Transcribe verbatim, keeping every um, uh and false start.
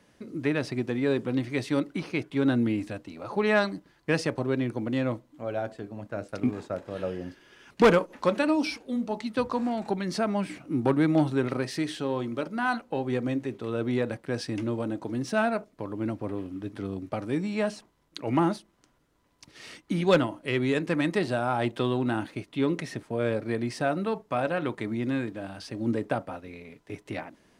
de la Secretaría de Planificación y Gestión Administrativa. Julián, gracias por venir, compañero. Hola, Axel, ¿cómo estás? Saludos a toda la audiencia. Bueno, contanos un poquito cómo comenzamos. Volvemos del receso invernal. Obviamente todavía las clases no van a comenzar, por lo menos por dentro de un par de días o más. Y bueno, evidentemente ya hay toda una gestión que se fue realizando para lo que viene de la segunda etapa de, de este año.